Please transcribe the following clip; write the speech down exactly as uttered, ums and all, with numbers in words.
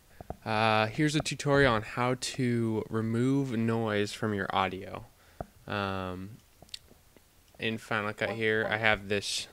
Uh, here's a tutorial on how to remove noise from your audio. Um, in Final Cut here, I have this